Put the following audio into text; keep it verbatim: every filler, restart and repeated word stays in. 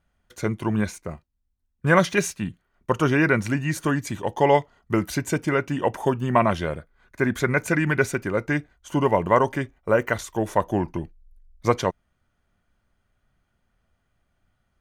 v centru města. Měla štěstí, protože jeden z lidí stojících okolo byl třicetiletý obchodní manažer, který před necelými deseti lety studoval dva roky lékařskou fakultu. Začal